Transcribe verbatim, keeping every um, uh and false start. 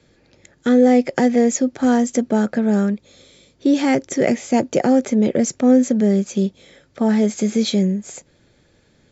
Unlike others who passed the buck around, he had to accept the ultimate responsibility for his decisions.